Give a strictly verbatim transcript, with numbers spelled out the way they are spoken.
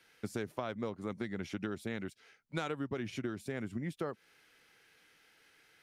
I say five mil because I'm thinking of Shedeur Sanders. Not everybody's Shedeur Sanders. When you start